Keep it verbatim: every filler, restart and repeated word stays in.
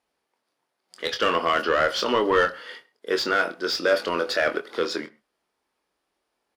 external hard drive, somewhere where it's not just left on the tablet, because if